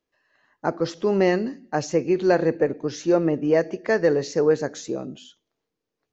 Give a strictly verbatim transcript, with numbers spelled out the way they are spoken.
Acostumen a seguir la repercussió mediàtica de les seves accions.